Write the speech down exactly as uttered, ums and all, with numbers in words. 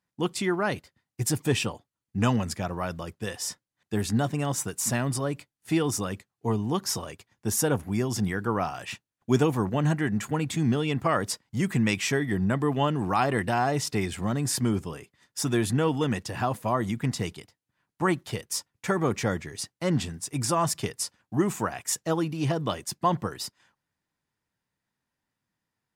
Look to your right. It's official. No one's got a ride like this. There's nothing else that sounds like, feels like, or looks like the set of wheels in your garage. With over one hundred twenty-two million parts, you can make sure your number one ride or die stays running smoothly. So there's no limit to how far you can take it. Brake kits, turbochargers, engines, exhaust kits, roof racks, L E D headlights, bumpers.